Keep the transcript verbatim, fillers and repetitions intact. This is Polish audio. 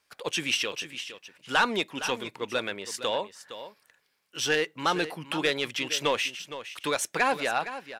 Oczywiście, oczywiście. Dla mnie kluczowym problemem jest to, że mamy kulturę niewdzięczności, która sprawia,